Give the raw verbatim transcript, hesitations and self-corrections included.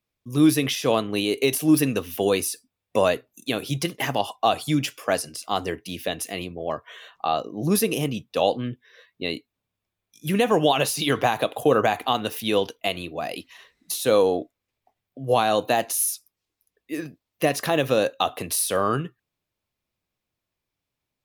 losing Sean Lee, it's losing the voice, but you know he didn't have a, a huge presence on their defense anymore. Uh, losing Andy Dalton, you know, you never want to see your backup quarterback on the field anyway. So while that's that's kind of a, a concern,